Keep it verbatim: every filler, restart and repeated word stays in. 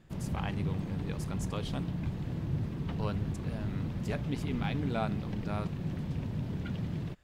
Vereinigung irgendwie aus ganz Deutschland. Und ähm, die hat mich eben eingeladen, um da